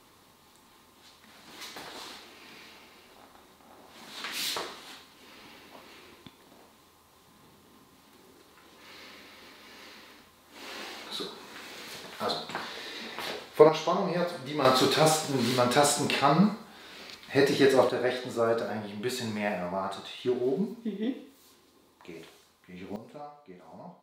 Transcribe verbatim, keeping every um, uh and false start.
So. Also, von der Spannung her, die man zu tasten, die man tasten kann, hätte ich jetzt auf der rechten Seite eigentlich ein bisschen mehr erwartet. Hier oben mhm. geht. Gehe ich runter, geht auch noch.